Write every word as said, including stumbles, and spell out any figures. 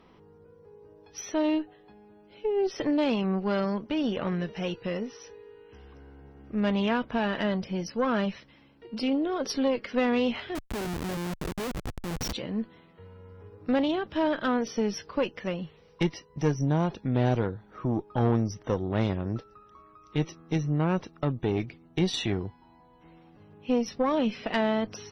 So, whose name will be on the papers? Munyapa and his wife do not look very happy with this question. Munyapa answers quickly. It does not matter who owns the land. It is not a big issue. His wife adds,